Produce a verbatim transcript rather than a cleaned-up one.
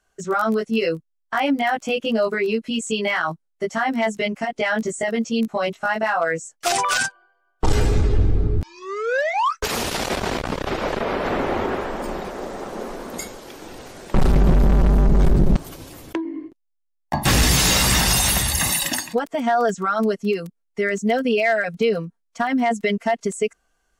is wrong with you? I am now taking over U P C now. The time has been cut down to seventeen point five hours. What the hell is wrong with you? There is no the error of doom. Time has been cut to six.